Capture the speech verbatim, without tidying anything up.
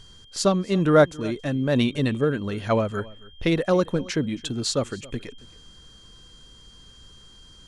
Some indirectly and many inadvertently, however, paid eloquent tribute to the suffrage picket.